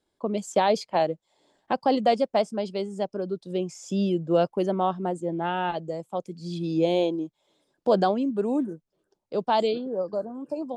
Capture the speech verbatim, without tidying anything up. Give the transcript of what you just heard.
comerciais, cara, a qualidade é péssima, às vezes é produto vencido, é coisa mal armazenada, é falta de higiene. Pô, dá um embrulho. Eu parei, agora eu não tenho